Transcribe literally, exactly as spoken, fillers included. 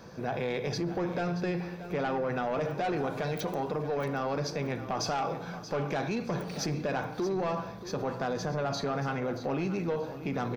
Eh, es importante que la gobernadora esté, al igual que han hecho otros gobernadores en el pasado, porque aquí pues se interactúa, se fortalecen relaciones a nivel político y también